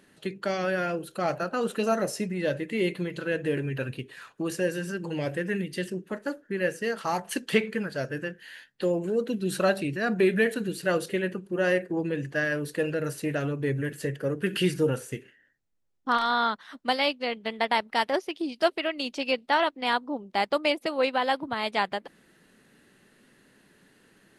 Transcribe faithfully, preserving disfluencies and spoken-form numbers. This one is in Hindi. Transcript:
टिक्का या उसका आता था, उसके साथ रस्सी दी जाती थी एक मीटर या डेढ़ मीटर की। उसे ऐसे ऐसे घुमाते थे नीचे से ऊपर तक, फिर ऐसे हाथ से फेंक के नचाते थे। तो वो तो दूसरा चीज है। बेब्लेड तो दूसरा है, उसके लिए तो पूरा एक वो मिलता है, उसके अंदर रस्सी डालो, बेब्लेड सेट करो, फिर खींच दो रस्सी। हाँ, मतलब एक डंडा टाइप का आता है, उससे खींच दो फिर वो नीचे गिरता है और अपने आप घूमता है, तो मेरे से वही वाला घुमाया जाता था।